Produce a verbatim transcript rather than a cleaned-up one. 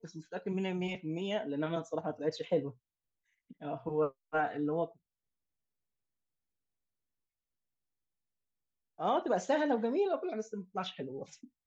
بس مش متاكد منها مية في المية لان انا الصراحه ما طلعتش حلوه. هو اللي هو اه تبقى سهله وجميله وكل حاجه بس ما تطلعش حلوه.